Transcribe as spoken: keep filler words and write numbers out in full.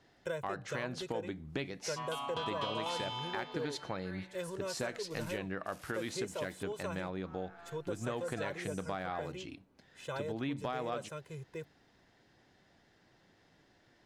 are transphobic bigots. They don't accept activist claims that sex and gender are purely subjective and malleable with no connection to biology. To believe biological